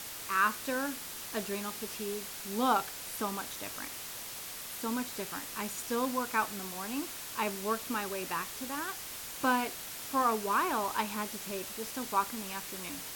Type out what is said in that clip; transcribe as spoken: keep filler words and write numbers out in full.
after adrenal fatigue look so much different. So much different. I still work out in the morning. I've worked my way back to that. But for a while, I had to take just a walk in the afternoon.